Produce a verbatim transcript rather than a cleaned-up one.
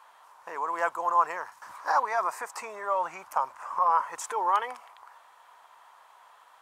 Hey, what do we have going on here? Yeah, we have a fifteen year old heat pump. Uh, it's still running.